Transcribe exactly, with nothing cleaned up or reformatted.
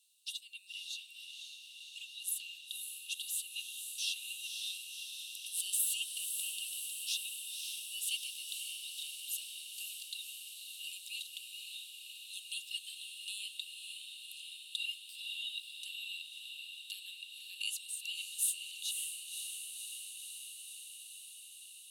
društvenim mrežama, prvo zato što se mi pokušavamo zasititi, dakle pokušavamo zasititi tu potrebu za kontaktom, ali virtualno, i nikada nam nije dovoljno. To je kao da, da nam organizmu fali maslađe.